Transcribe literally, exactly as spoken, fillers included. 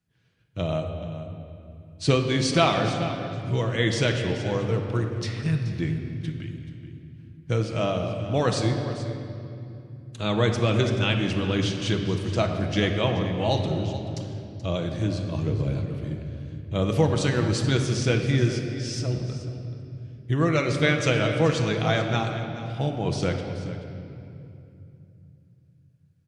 Uh, so these stars, who are asexual, or they're pretending to be, because uh, Morrissey uh, writes about his nineties relationship with photographer Jake Owen Walters uh, in his autobiography. Uh, the former singer of the Smiths has said he is celibate. He wrote on his fan site, "Unfortunately, I am not homosexual."